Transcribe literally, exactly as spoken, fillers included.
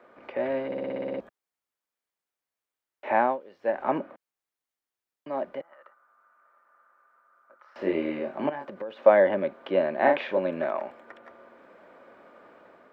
Okay. How is that? I'm not dead. Let's see. I'm gonna have to burst fire him again. Actually, no.